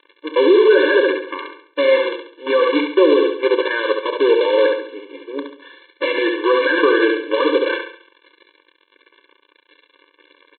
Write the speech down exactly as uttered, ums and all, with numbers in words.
a little bit ahead of his time. And, you know, he still was able to have a couple of all-S E C seasons and is remembered as one of the best.